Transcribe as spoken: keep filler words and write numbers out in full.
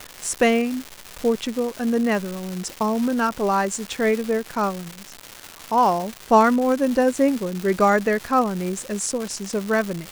Spain, Portugal, and the Netherlands all monopolize the trade of their colonies. All, far more than does England, regard their colonies as sources of revenue.